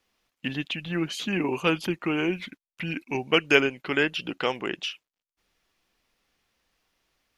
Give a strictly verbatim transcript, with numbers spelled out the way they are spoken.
Il étudie aussi au Ramsay College puis au Magdalen College de Cambridge.